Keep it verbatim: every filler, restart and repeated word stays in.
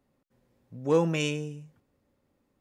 Woo me.